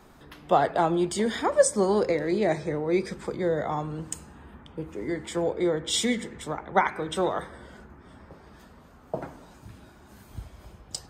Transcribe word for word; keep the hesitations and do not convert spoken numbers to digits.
But um, you do have this little area here where you could put your um, your your drawer, your shoe rack or drawer.